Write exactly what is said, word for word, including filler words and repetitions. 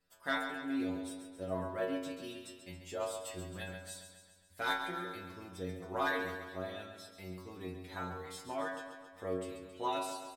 Crafted meals that are ready to eat in just two minutes. Factor includes a variety of plans, including Calorie Smart, Protein Plus,